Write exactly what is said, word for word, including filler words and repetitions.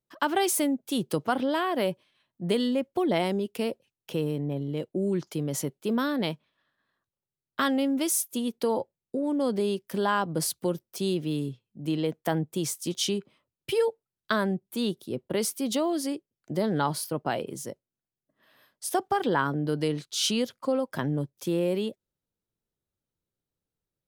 Avrai sentito parlare delle polemiche che nelle ultime settimane hanno investito uno dei club sportivi dilettantistici più antichi e prestigiosi del nostro paese. Sto parlando del Circolo Canottieri